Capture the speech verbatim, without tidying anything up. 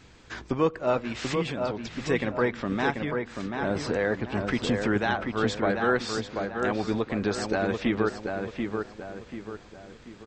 The book of Ephesians. We'll be taking a break from Matthew, as Eric has been preaching through that verse by verse, and we'll be looking just at a few verses.